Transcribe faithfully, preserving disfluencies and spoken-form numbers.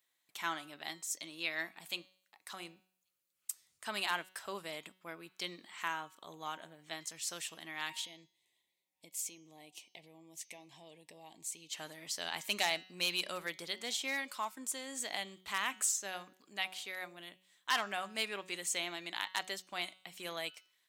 accounting events in a year. I think coming coming out of COVID, where we didn't have a lot of events or social interaction, it seemed like everyone was gung-ho to go out and see each other. So I think I maybe overdid it this year in conferences and PAX. So next year I'm going to, I don't know, maybe it'll be the same. I mean, I, at this point, I feel like